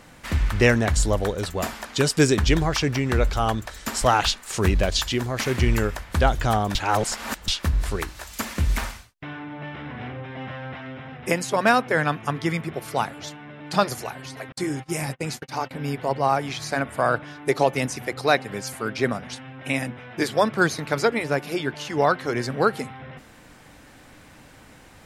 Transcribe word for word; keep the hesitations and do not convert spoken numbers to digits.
their next level as well. Just visit jimharshawjr.com slash free. That's jimharshawjr.com slash free. And so I'm out there and I'm, I'm giving people flyers, tons of flyers. Like, dude, yeah, thanks for talking to me, blah, blah. You should sign up for our, they call it the N C Fit Collective. It's for gym owners. And this one person comes up to me and he's like, hey, your Q R code isn't working.